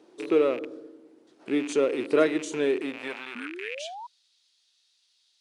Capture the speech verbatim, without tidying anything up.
Priča i tragične i dirljive priče.